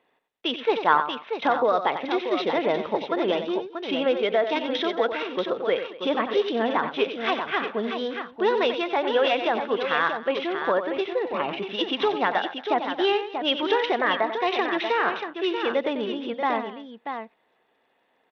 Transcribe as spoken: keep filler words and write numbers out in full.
第四条，超过百分之四十的人恐婚的原因，是因为觉得家庭生活太过琐碎，缺乏激情而导致害怕婚姻。不要每天柴米油盐酱醋茶，为生活增添色彩是极其重要的。小皮鞭，女不装神马的，该上就上，尽情的对你另一半。